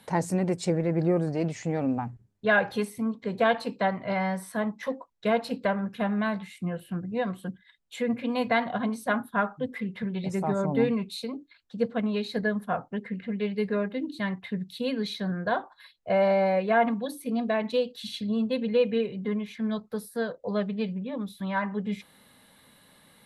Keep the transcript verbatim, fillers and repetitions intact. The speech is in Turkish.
tersine de çevirebiliyoruz diye düşünüyorum ben. Ya kesinlikle gerçekten e, sen çok gerçekten mükemmel düşünüyorsun biliyor musun? Çünkü neden? Hani sen farklı kültürleri de Estağfurullah. gördüğün için gidip hani yaşadığın farklı kültürleri de gördüğün için yani Türkiye dışında e, yani bu senin bence kişiliğinde bile bir dönüşüm noktası olabilir biliyor musun? Yani bu